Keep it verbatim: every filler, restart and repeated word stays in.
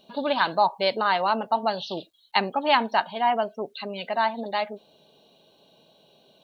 ผู้บริหารบอกเดดไลน์ว่ามันต้องวันศุกร์แอมก็พยายามจัดให้ได้วันศุกร์ทำยังไงก็ได้ให้มันได้ทุก